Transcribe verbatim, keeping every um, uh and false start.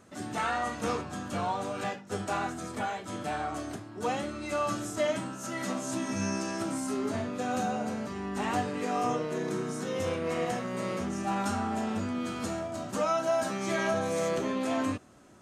Down, don't let the bastards grind you down. When your senses soon surrender and you're losing every time, brother, just remember.